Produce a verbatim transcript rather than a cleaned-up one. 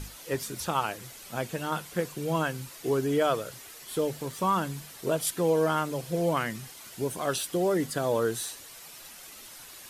it's a tie. I cannot pick one or the other. So for fun, let's go around the horn with our storytellers